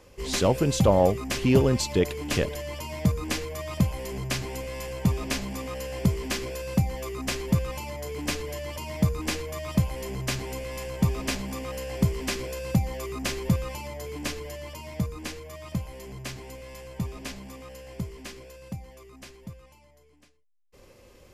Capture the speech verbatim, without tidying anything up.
Self-install peel and stick kit.